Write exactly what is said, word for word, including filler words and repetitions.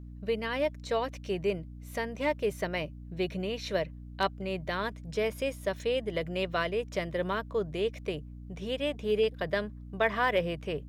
विनायक चौथ के दिन, संध्या के समय, विघ्नेश्वर, अपने दांत जैसे सफ़ेद लगने वाले चंद्रमा को देखते, धीरे धीरे कदम बढ़ा रहे थे.